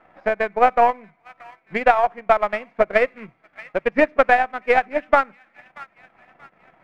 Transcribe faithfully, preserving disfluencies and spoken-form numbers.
seit ein paar Tagen wieder auch im Parlament vertreten. Der Bezirksparteiobmann Gerhard Hirschmann